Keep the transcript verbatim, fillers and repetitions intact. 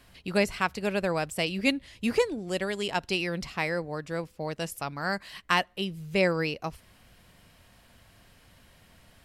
You guys have to go to their website. You can you can literally update your entire wardrobe for the summer at a very affordable